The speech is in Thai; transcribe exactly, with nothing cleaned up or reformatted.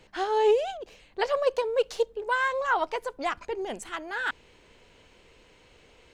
เฮ้ยแล้วทำไมแกไม่คิดบ้างล่ะว่าแกจะอยากเป็นเหมือนฉันน่ะ